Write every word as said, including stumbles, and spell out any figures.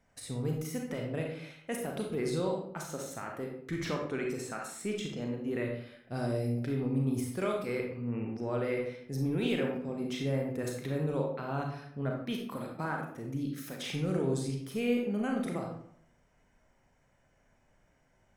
Il venti settembre è stato preso a sassate, più ciottoli che sassi, ci tiene a dire eh, il primo ministro, che mh, vuole sminuire un po' l'incidente ascrivendolo a una piccola parte di facinorosi che non hanno trovato